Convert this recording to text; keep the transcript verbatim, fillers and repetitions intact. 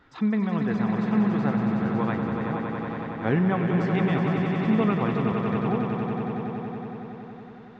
삼백 명을 대상으로 설문조사를 한 결과가 있는데요. 열 명 중 세 명은 큰돈을 벌지 못하고